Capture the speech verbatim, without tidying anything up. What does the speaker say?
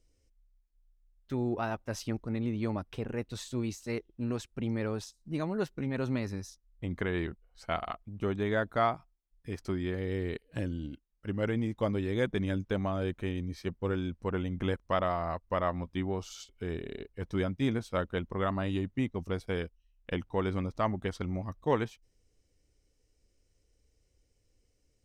tu adaptación con el idioma? ¿Qué retos tuviste los primeros, digamos, los primeros meses? Increíble. O sea, yo llegué acá, estudié el... Primero, cuando llegué, tenía el tema de que inicié por el por el inglés para, para motivos eh, estudiantiles, o sea, que el programa E J P que ofrece el college donde estamos, que es el Mohawk College.